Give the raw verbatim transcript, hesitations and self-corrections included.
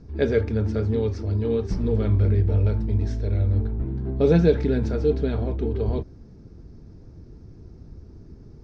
ezerkilencszáznyolcvannyolc novemberében lett miniszterelnök. Az ezerkilencszázötvenhat óta hat